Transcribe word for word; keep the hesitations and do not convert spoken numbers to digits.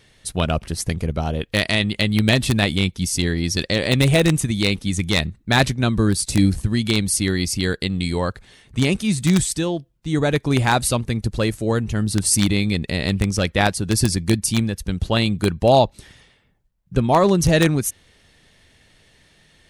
went up just thinking about it. And and you mentioned that Yankee series, and, and they head into the Yankees again. Magic number is two, three-game series here in New York. The Yankees do still theoretically have something to play for in terms of seeding and, and things like that, so this is a good team that's been playing good ball. The Marlins head in with